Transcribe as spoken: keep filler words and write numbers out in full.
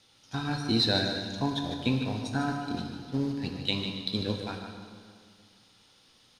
巴士上剛才經過沙田中庭徑見到塊